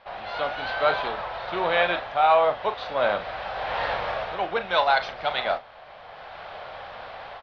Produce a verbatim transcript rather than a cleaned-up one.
He's something special. Two-handed power hook slam. Little windmill action coming up.